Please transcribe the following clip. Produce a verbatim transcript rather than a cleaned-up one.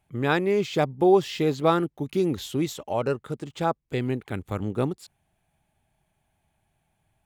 میانہِِ chef boss Schezwan cooking sauce آرڈرٕ خٲطرٕ چھا پیمیٚنٹ کنفٔرم گٔمٕژ؟